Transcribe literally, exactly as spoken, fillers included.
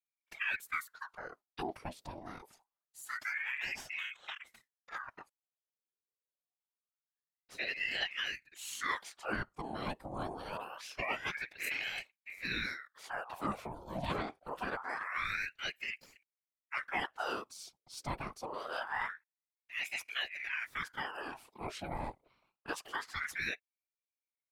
Takes this couple and Christian love. Sex tape the mic one letter, so I had to be for devotional later, or whatever. I think I got birds stuck out to me. Is this good enough? Is this good enough? Or should I? This question's me.